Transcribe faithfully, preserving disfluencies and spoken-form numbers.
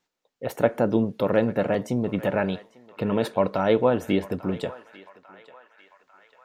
Es tracta d'un torrent de règim mediterrani, que només porta aigua els dies de pluja.